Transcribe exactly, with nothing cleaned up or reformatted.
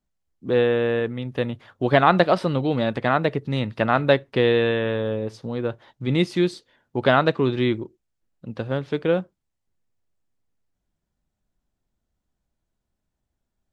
آه، مين تاني؟ وكان عندك اصلا نجوم، يعني انت كان عندك اتنين، كان عندك آه، اسمه ايه ده، فينيسيوس، وكان عندك رودريجو. انت فاهم الفكرة؟